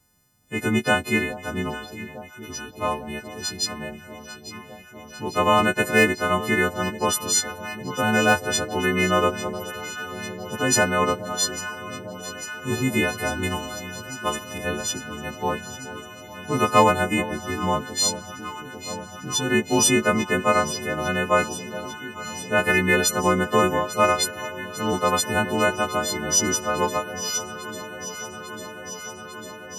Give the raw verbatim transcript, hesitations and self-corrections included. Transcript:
Eikö mitään kirjettä minulle, kysyi Lauri mietteisiin. Luulta vaan, että Kreivitar on kirjoittanut postissa, mutta hänen lähtönsä tuli niin odottamatta. Mutta isänne odottaa sitä. Ei hiviäkään minulle, valitti helläsydäminen poika. Kuinka kauan hän viipyy Piemontissa? No se riippuu siitä, miten parannuskeino hänen vaikuttaa. Lääkärin mielestä voimme toivoa parasta, ja luultavasti hän tulee takaisin jo syys- tai lokakuussa.